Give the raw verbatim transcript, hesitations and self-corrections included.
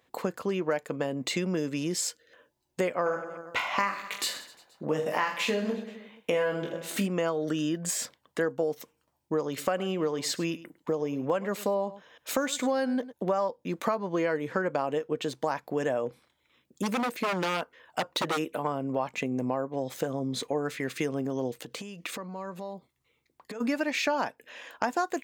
quickly recommend two movies. They are packed with action and female leads. They're both really funny, really sweet, really wonderful. First one, well, you probably already heard about it, which is Black Widow. Even if you're not up to date on watching the Marvel films, or if you're feeling a little fatigued from Marvel, go give it a shot. I thought the